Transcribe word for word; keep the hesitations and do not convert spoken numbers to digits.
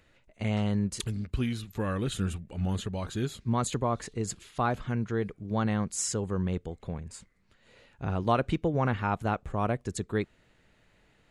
And, and please, for our listeners, a Monster Box is? Monster Box is five hundred one-ounce silver maple coins. Uh, a lot of people want to have that product. It's a great